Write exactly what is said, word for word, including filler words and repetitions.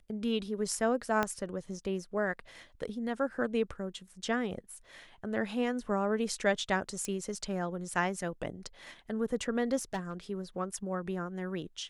Indeed, he was so exhausted with his day's work that he never heard the approach of the giants, and their hands were already stretched out to seize his tail when his eyes opened, and with a tremendous bound he was once more beyond their reach.